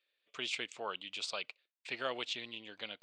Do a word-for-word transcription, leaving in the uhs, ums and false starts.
Pretty straightforward. You just like figure out which union you're going to